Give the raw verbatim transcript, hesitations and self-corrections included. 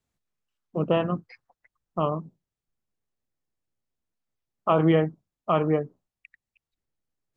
होता है ना। हाँ। आरबीआई। आरबीआई।